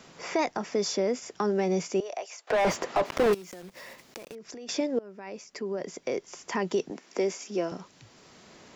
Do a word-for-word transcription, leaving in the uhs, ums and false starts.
Fed officials on Wednesday expressed optimism that inflation will rise towards its target this year.